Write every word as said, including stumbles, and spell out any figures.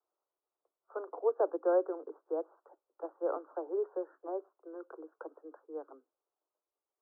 Von großer Bedeutung ist jetzt, dass wir unsere Hilfe schnellstmöglich konzentrieren.